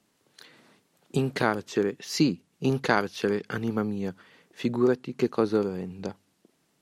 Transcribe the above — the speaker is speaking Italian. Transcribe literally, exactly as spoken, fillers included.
In carcere, sì, in carcere, anima mia, figurati che cosa orrenda.